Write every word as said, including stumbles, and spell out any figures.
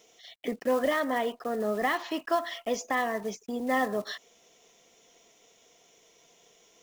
El programa iconográfico estaba destinado